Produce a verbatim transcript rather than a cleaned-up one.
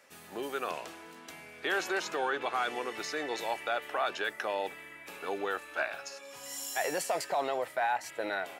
Moving on. Here's their story behind one of the singles off that project called Nowhere Fast. This song's called Nowhere Fast, and uh,